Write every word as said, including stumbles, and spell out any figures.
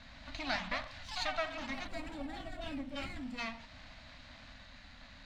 কি লাগবে সেটা একটু দেখে তুমি অনুমান করে নিতে যে